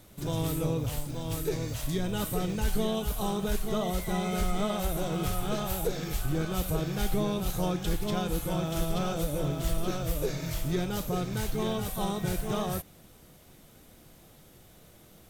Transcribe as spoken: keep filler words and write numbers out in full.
مالو یه نفر نگفت آبت دادن، یه نفر نگفت خاکت کردن، یه نفر نگفت آبت دادن.